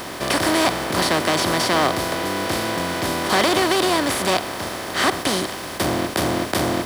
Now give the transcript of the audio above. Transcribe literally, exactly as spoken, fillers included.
曲目ご紹介しましょう。ファレル・ウィリアムスでハッピー。